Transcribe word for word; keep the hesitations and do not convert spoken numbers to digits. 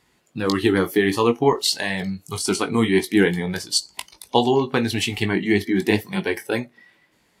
Now over here we have various other ports. Um, notice there's like no U S B or anything on this. It's, although when this machine came out, U S B was definitely a big thing.